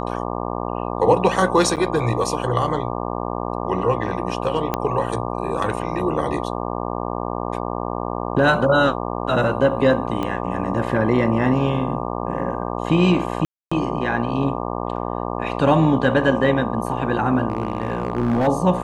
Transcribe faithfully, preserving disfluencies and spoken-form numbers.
فبرضه حاجة كويسة جدًا إن يبقى صاحب العمل والراجل اللي بيشتغل كل واحد عارف اللي ليه واللي عليه بصراحة. لا ده ده بجد يعني يعني ده فعليا يعني آه، في في يعني ايه احترام متبادل دايما بين صاحب العمل وال- والموظف.